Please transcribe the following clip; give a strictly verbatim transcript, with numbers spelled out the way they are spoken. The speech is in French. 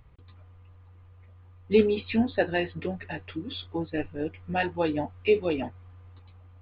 L'émission s'adresse donc à tous, aux aveugles, malvoyants et voyants.